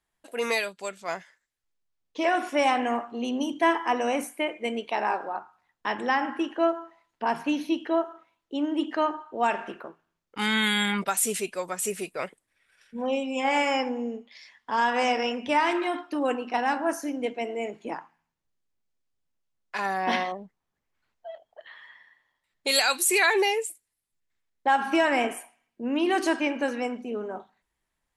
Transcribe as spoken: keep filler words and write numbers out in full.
Primero, porfa. ¿Qué océano limita al oeste de Nicaragua? ¿Atlántico, Pacífico, Índico o Ártico? Mm, Pacífico, Pacífico. Muy bien. A ver, ¿en qué año obtuvo Nicaragua su independencia? Ah, ¿y las opciones? La opción es mil ochocientos veintiuno,